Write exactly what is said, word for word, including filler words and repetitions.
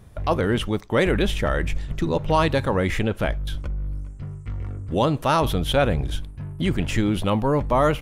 others with greater discharge to apply decoration effects. one thousand settings. You can choose number of bars